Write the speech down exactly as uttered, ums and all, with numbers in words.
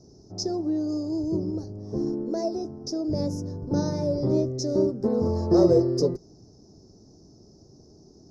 Little room, my little mess, my little broom, my little